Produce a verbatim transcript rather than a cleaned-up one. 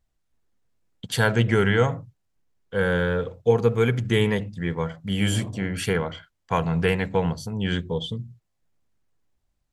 İçeride görüyor. Ee, orada böyle bir değnek gibi var. Bir yüzük gibi bir şey var. Pardon, değnek olmasın, yüzük olsun.